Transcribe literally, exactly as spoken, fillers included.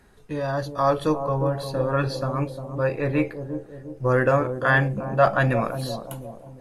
He has also covered several songs by Eric Burdon and The Animals.